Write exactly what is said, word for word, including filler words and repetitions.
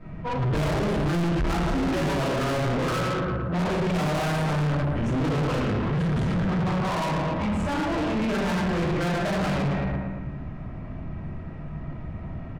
And somebody either have to address that like,